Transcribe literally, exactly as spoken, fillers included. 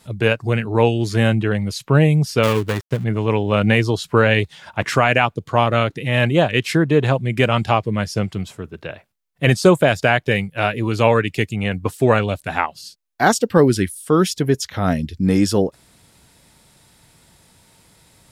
a bit when it rolls in during the spring. So they sent me the little uh, nasal spray. I tried out the product, and yeah, it sure did help me get on top of my symptoms for the day. And it's so fast acting, uh, it was already kicking in before I left the house. Astepro is a first of its kind nasal